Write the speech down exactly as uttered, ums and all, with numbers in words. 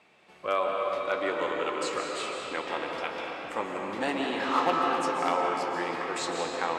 Well, that'd be a little bit of a stretch, no pun intended. From the many hundreds of hours of reading personal accounts